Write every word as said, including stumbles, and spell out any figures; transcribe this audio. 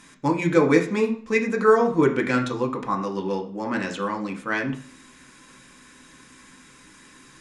"Won't you go with me?" pleaded the girl, who had begun to look upon the little old woman as her only friend.